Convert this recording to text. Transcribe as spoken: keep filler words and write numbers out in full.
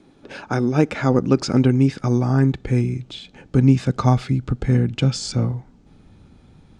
I like how it looks underneath a lined page, beneath a coffee prepared just so.